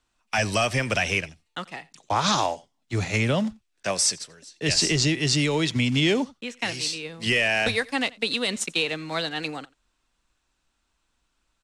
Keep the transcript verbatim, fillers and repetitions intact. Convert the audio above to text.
I love him, but I hate him. Okay. Wow. You hate him? That was six words. Is, yes. is he is he always mean to you? He's kind of mean to you. Yeah. But you're kind of but you instigate him more than anyone.